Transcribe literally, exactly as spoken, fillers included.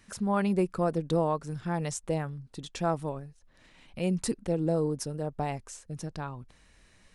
Next morning they caught their dogs and harnessed them to the travois, and took their loads on their backs and set out.